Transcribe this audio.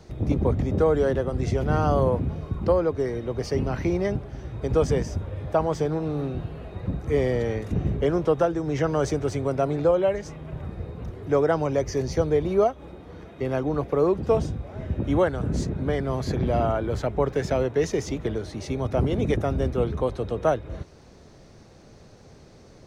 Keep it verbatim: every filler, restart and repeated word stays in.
tipo escritorio, aire acondicionado, todo lo que, lo que se imaginen. Entonces, estamos en un, eh, en un total de un millón novecientos cincuenta mil dólares. Logramos la exención del I V A en algunos productos y bueno, menos la, los aportes a B P S sí que los hicimos también y que están dentro del costo total.